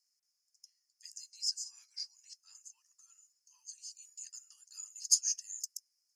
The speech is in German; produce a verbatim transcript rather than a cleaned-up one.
Wenn Sie diese Frage schon nicht beantworten können, brauche ich Ihnen die andere gar nicht zu stellen.